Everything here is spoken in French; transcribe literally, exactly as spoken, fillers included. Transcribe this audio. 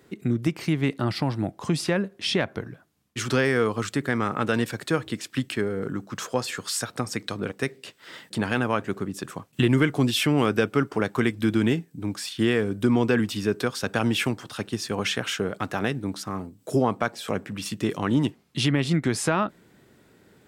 nous décrivait un changement crucial chez Apple. Je voudrais euh, rajouter quand même un, un dernier facteur qui explique euh, le coup de froid sur certains secteurs de la tech, qui n'a rien à voir avec le Covid cette fois. Les nouvelles conditions euh, d'Apple pour la collecte de données, donc ce qui est euh, demander à l'utilisateur sa permission pour traquer ses recherches euh, Internet, donc ça a un gros impact sur la publicité en ligne. J'imagine que ça,